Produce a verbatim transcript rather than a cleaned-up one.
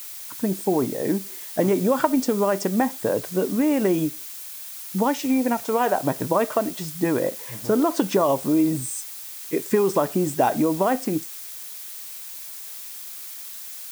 happening for you, and yet you're having to write a method that really, why should you even have to write that method? Why can't it just do it? Mm-hmm. So a lot of Java is, it feels like is that you're writing